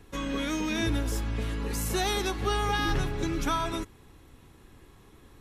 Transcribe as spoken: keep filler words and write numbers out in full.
We're winners. They say that we're out of control.